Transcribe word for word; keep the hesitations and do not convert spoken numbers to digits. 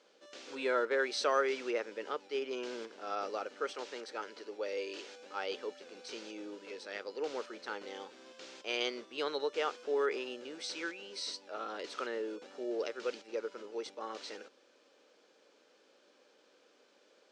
We are very sorry we haven't been updating. Uh, a lot of personal things got into the way. I hope to continue because I have a little more free time now. And be on the lookout for a new series. Uh, it's going to pull everybody together from the voice box and